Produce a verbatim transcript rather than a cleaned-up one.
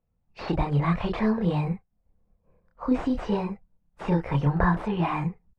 是当你拉开窗帘，呼吸间就可拥抱自然。